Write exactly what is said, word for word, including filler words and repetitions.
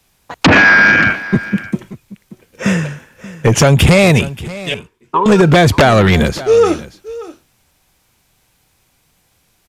It's uncanny. It's uncanny. Yep. Only the best ballerinas.